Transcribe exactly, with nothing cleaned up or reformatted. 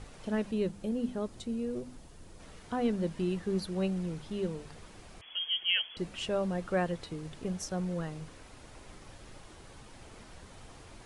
Can I be of any help to you? I am the bee whose wing you healed, to show my gratitude in some way.